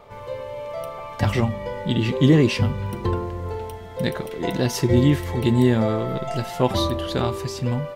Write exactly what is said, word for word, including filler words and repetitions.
D'argent. Il est, il est riche, hein. D'accord. Et là, c'est des livres pour gagner euh, de la force et tout ça facilement.